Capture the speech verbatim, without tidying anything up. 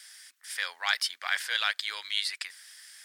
feel right to you, but I feel like your music is